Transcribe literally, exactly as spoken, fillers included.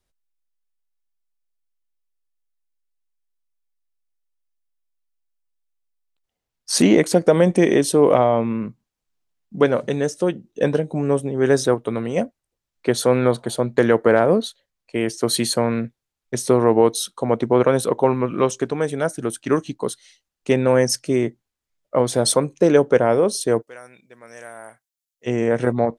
Sí, exactamente eso. am, bueno, en esto entran como unos niveles de autonomía, que son los que son teleoperados, que estos sí son estos robots como tipo drones, o como los que tú mencionaste, los quirúrgicos, que no es que, o sea, son teleoperados, se operan de manera eh, remota.